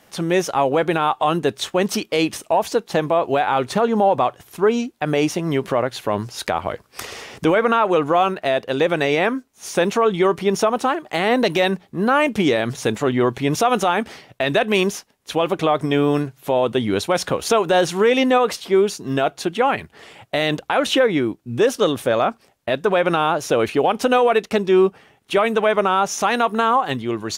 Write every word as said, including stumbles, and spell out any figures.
to miss our webinar on the twenty-eighth of September, where I'll tell you more about three amazing new products from SKAARHOJ. The webinar will run at eleven a m Central European Summertime and again nine p m Central European Summertime, and that means twelve o'clock noon for the U S West Coast. So there's really no excuse not to join. And I'll show you this little fella at the webinar. So if you want to know what it can do, join the webinar, sign up now, and you'll receive